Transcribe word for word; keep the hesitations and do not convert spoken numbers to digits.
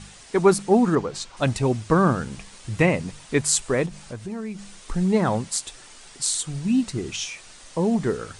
It was odorless until burned. Then it spread a very pronounced, sweetish odor.